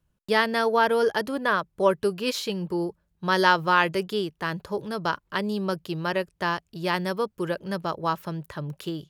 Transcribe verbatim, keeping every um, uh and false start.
ꯌꯥꯅꯋꯥꯔꯣꯜ ꯑꯗꯨꯅ ꯄꯣꯔꯇꯨꯒꯤꯖꯁꯤꯡꯕꯨ ꯃꯂꯕꯥꯔꯗꯒꯤ ꯇꯥꯟꯊꯣꯛꯅꯕ ꯑꯅꯤꯃꯛꯀꯤ ꯃꯔꯛꯇ ꯌꯥꯅꯕ ꯄꯨꯔꯛꯅꯕ ꯋꯥꯐꯝ ꯊꯝꯈꯤ꯫